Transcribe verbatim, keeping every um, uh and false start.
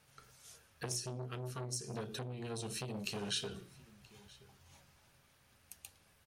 Es hing anfangs in der Thüringer Sophienkirche.